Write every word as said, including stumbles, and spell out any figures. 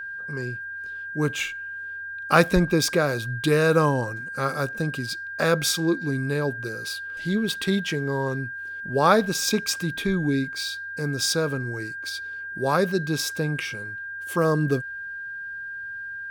me, which I think this guy is dead on. I, I think he's absolutely nailed this. He was teaching on why the sixty-two weeks and the seven weeks, why the distinction from the